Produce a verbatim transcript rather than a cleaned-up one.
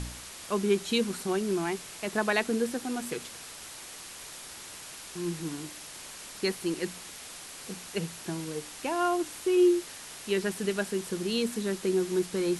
objetivo, sonho, não é? É trabalhar com a indústria farmacêutica. Uhum. E assim, é, é, é tão legal, sim. E eu já estudei bastante sobre isso, já tenho alguma experiência